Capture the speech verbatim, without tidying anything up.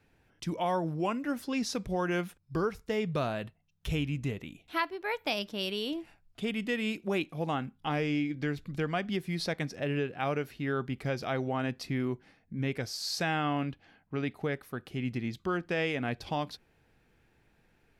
to our wonderfully supportive birthday bud, Katie Diddy. Happy birthday, Katie. Katie Diddy, wait, hold on. I there's there might be a few seconds edited out of here because I wanted to make a sound really quick for Katie Diddy's birthday, and I talked